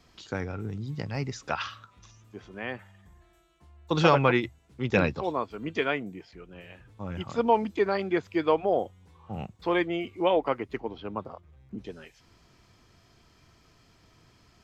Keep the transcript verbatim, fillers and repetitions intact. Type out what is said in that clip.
機会があるのにいいんじゃないですか。ですね。今年はあんまり見てないと。そうなんですよ、見てないんですよね。はいはい、いつも見てないんですけども、うん、それに輪をかけて今年はまだ見てないです。